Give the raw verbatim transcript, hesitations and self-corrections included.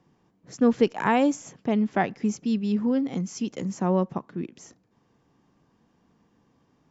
Snowflake Ice Pan Fried Crispy Bee Hoon and sweet and Sour Pork Ribs